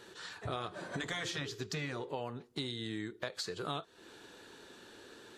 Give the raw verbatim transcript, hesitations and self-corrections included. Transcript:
uh, negotiated the deal on E U exit. Uh,